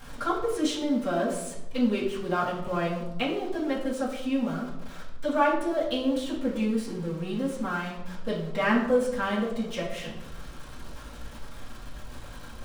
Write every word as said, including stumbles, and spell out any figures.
Composition in verse, in which, without employing any of the methods of humor, the writer aims to produce in the reader's mind the dampest kind of dejection.